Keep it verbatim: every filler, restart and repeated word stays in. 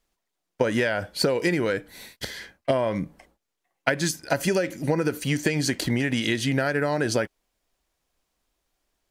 but yeah, so anyway, um, I just, I feel like one of the few things the community is united on is like